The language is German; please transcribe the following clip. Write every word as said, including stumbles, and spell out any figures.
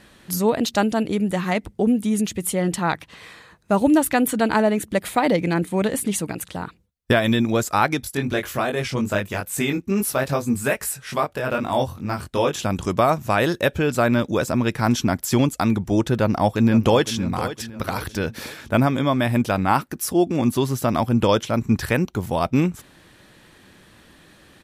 So entstand dann eben der Hype um diesen speziellen Tag. Warum das Ganze dann allerdings Black Friday genannt wurde, ist nicht so ganz klar. Ja, in den U S A gibt's den Black Friday schon seit Jahrzehnten. zweitausendsechs schwappte er dann auch nach Deutschland rüber, weil Apple seine U S-amerikanischen Aktionsangebote dann auch in den deutschen Markt brachte. Dann haben immer mehr Händler nachgezogen und so ist es dann auch in Deutschland ein Trend geworden.